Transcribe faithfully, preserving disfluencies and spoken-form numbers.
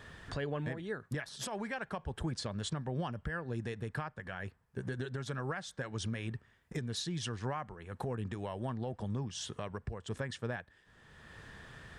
play one more and, year. Yes. So we got a couple tweets on this. Number one, apparently they, they caught the guy. There's an arrest that was made in the Caesars robbery, according to uh, one local news uh, report. So thanks for that.